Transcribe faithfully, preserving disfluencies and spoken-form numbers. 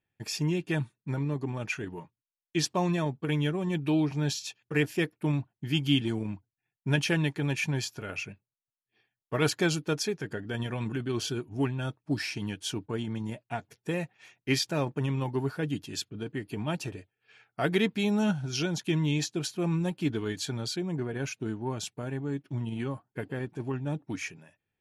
к Сенеке, намного младше его. Исполнял при Нероне должность префектум вигилиум, начальника ночной стражи. По рассказу Тацита, когда Нерон влюбился в вольноотпущенницу по имени Акте и стал понемногу выходить из-под опеки матери, Агриппина с женским неистовством накидывается на сына, говоря, что его оспаривает у нее какая-то вольноотпущенная.